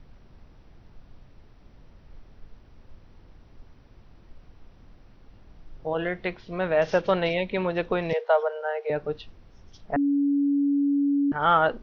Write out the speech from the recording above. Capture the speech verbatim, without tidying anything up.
Politics में वैसे तो नहीं है कि मुझे कोई नेता बनना है या कुछ। हाँ,